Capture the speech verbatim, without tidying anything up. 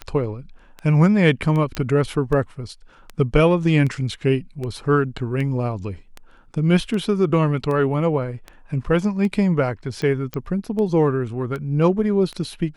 toilet, and when they had come up to dress for breakfast, the bell of the entrance gate was heard to ring loudly. The mistress of the dormitory went away, and presently came back to say that the principal's orders were that nobody was to speak